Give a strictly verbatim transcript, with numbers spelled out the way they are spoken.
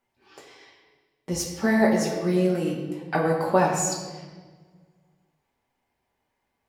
This prayer is really a request